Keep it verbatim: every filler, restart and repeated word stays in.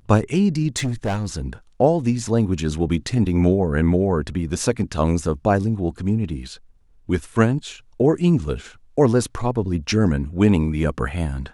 By A D two thousand, all these languages will be tending more and more to be the second tongues of bilingual communities, with French or English, or less probably German, winning the upper hand.